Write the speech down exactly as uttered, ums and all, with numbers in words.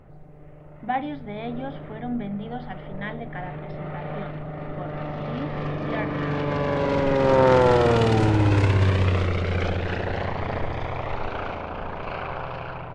Varios de ellos fueron vendidos al final de cada presentación por Lee Yards.